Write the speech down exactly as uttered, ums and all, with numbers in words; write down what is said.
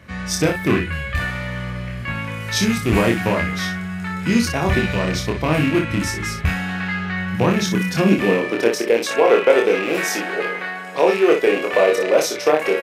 Step three. Choose the right varnish. Use Alkyd varnish for fine wood pieces. Varnish with tongue oil protects against water better than linseed oil. Polyurethane provides a less attractive